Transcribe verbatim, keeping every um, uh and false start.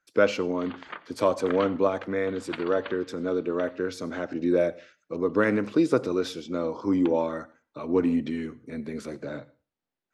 special one to talk to one Black man as a director to another director. So I'm happy to do that. But, but Brandon, please let the listeners know who you are, uh, what do you do, and things like that.